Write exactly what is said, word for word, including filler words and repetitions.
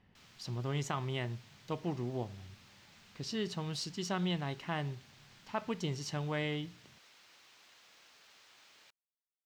什么东西上面都不如我们。可是从实际上面来看，它不仅是成为